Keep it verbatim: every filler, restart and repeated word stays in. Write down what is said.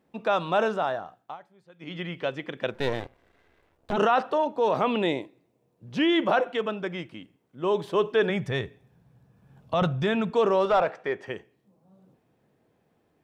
उनका मर्ज आया, आठवीं सदी हिजरी का जिक्र करते हैं, तो रातों को हमने जी भर के बंदगी की, लोग सोते नहीं थे और दिन को रोजा रखते थे।